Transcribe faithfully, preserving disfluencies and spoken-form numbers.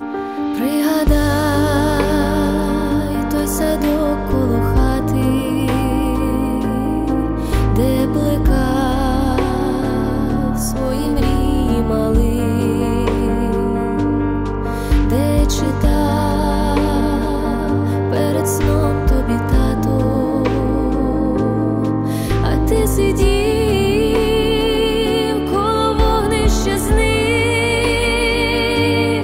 Пригадай той садок коло хати, де плекав свої мрії малий, де читав перед сном тобі тато, а ти сидів коло вогнища з ним.